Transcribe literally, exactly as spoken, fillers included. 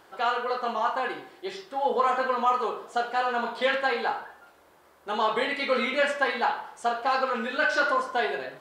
ಸರ್ಕಾರಗಳ ಹತ್ರ ಮಾತಾಡಿ ಎಷ್ಟೋ ಹೋರಾಟಗಳು ಮಾಡಿದ್ರು, ಸರ್ಕಾರ ನಮಗೆ ಕೇಳ್ತಾ ಇಲ್ಲ, ನಮ್ಮ ಬೇಡಿಕೆಗಳು ಈಡೇರಿಸ್ತಾ ಇಲ್ಲ, ಸರ್ಕಾರಗಳು ನಿರ್ಲಕ್ಷ್ಯ ತೋರಿಸ್ತಾ ಇದ್ದಾರೆ.